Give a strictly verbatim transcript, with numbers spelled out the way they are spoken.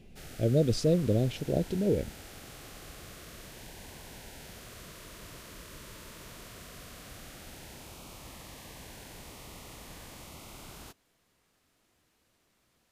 I remember saying that I should like to know him.